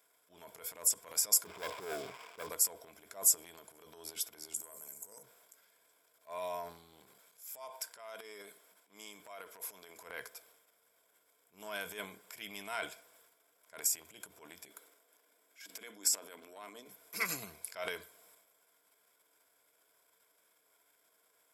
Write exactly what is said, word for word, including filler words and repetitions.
unul a preferat să părăsească platoul, chiar dacă s-au complicat, să vină cu vreo douăzeci treizeci de oameni încolo. Um, fapt care mi îmi pare profund incorect. Noi avem criminali care se implică politic și trebuie să avem oameni care